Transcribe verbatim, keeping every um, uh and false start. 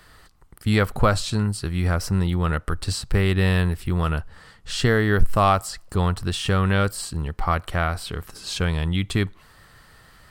If you have questions, if you have something you want to participate in, if you want to share your thoughts, go into the show notes in your podcast, or if this is showing on YouTube.